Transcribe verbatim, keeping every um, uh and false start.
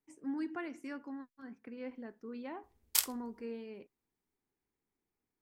Es muy parecido a cómo describes la tuya, como que